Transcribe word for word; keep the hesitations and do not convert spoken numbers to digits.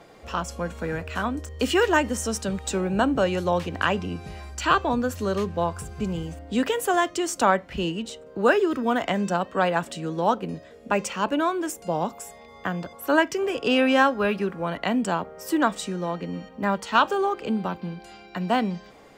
password for your account. If you would like the system to remember your login I D, tap on this little box beneath. You can select your start page where you would want to end up right after you log in by tapping on this box and selecting the area where you'd want to end up soon after you log in. Now tap the login button and then